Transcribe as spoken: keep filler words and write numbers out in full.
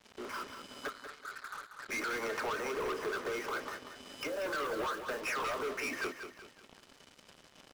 Veering a tornado into the basement. Get under a workbench or other piece of